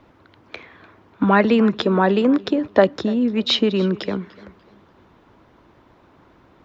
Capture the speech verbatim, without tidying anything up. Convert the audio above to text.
малинки малинки такие вечеринки